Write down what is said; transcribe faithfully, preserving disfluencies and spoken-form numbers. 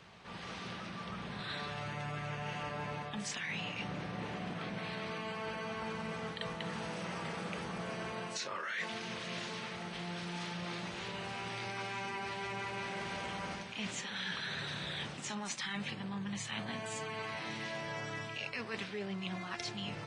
I'm sorry. It's all right. It's, uh, it's almost time for the moment of silence. It would really mean a lot to me